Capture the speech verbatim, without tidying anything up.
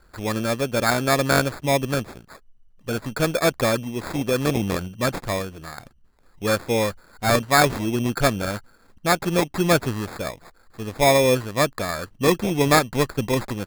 to one another that I am not a man of small dimensions. But if you come to Utgard, you will see there many men much taller than I. Wherefore, I advise you, when you come there, not to make too much of yourselves, for the followers of Utgard. Loki will not brook the boasting of